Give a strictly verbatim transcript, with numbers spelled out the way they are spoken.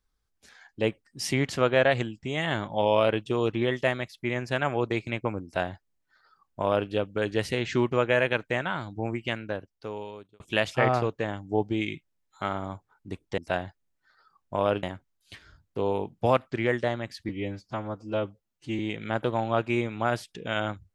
Like seats वगैरह हिलती हैं और जो रियल टाइम एक्सपीरियंस है ना वो देखने को मिलता है। और जब जैसे शूट वगैरह करते हैं ना मूवी के अंदर, तो जो फ्लैश लाइट्स हाँ। होते हैं वो भी हाँ दिखते हैं। और तो बहुत रियल टाइम एक्सपीरियंस था, मतलब कि मैं तो कहूँगा कि मस्ट